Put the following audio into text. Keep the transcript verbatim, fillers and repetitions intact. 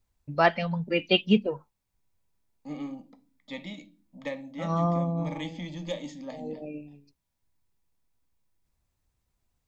Debat yang mengkritik gitu. Mm-mm. Jadi dan dia juga Oh, mereview juga istilahnya. iya, iya.